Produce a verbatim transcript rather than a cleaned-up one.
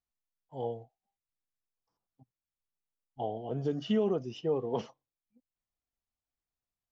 어, 어, 완전 히어로지, 히어로.